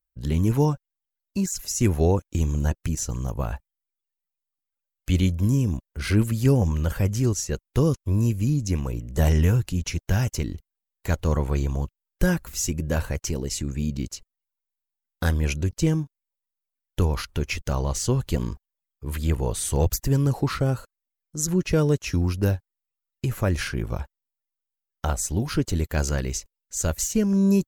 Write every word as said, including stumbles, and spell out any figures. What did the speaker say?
для него из всего им написанного. Перед ним живьем находился тот невидимый, далекий читатель, которого ему так всегда хотелось увидеть. А между тем, то, что читал Осокин, в его собственных ушах звучало чуждо и фальшиво. А слушатели казались совсем не